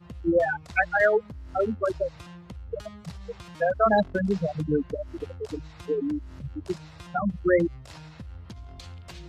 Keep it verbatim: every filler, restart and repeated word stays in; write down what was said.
Yeah, I, I always, I always like that. Don't ask strangers how to do exactly what they do. It sounds great.